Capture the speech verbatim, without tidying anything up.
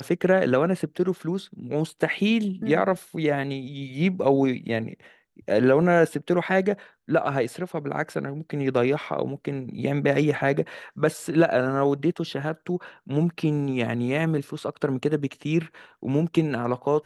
فكرة لو انا سبت له فلوس مستحيل مم. يعرف يعني يجيب، او يعني لو انا سبت له حاجة لا هيصرفها، بالعكس انا ممكن يضيعها او ممكن يعمل بيها اي حاجة. بس لا، انا لو اديته شهادته ممكن يعني يعمل فلوس اكتر من كده بكتير، وممكن علاقات